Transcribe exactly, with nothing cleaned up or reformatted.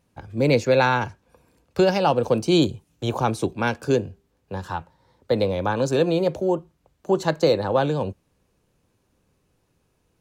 manage เวลาเพื่อให้เราเป็นคนที่มีความสุขมากขึ้นนะครับเป็นยังไงบ้างหนังสือเล่มนี้เนี่ยพูดพูดชัดเจนนะครับว่าเรื่องของ